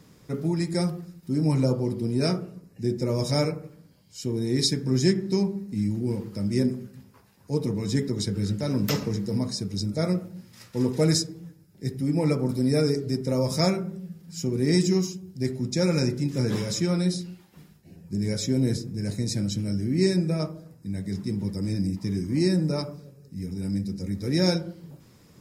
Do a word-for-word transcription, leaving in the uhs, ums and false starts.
República tuvimos la oportunidad de trabajar sobre ese proyecto y hubo también otro proyecto que se presentaron, dos proyectos más que se presentaron, por los cuales tuvimos la oportunidad de, de trabajar sobre ellos, de escuchar a las distintas delegaciones, delegaciones de la Agencia Nacional de Vivienda, en aquel tiempo también el Ministerio de Vivienda y Ordenamiento Territorial,